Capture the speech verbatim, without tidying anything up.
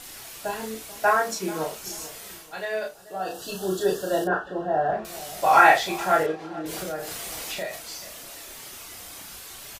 ban- Bantu knots. I know, like, people do it for their natural hair, but I actually tried it with the because I checked.